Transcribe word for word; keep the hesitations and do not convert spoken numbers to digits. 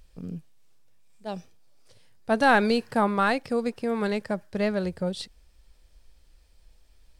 Da. Pa da, mi kao majke uvijek imamo neka prevelika očekivanja